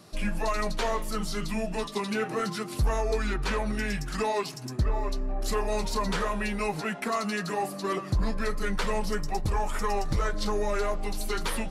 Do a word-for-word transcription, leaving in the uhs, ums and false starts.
Kiwają palcem, że długo to nie będzie trwało, jebią mnie i groźby. Przełączam gaminowy Kanye gospel. Lubię ten krążek, bo trochę odleciał, a ja to w sercu